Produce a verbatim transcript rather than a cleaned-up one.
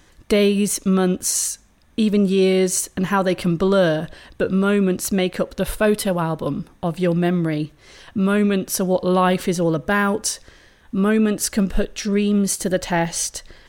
days, months, even years, and how they can blur, but moments make up the photo album of your memory. Moments are what life is all about. Moments can put dreams to the test,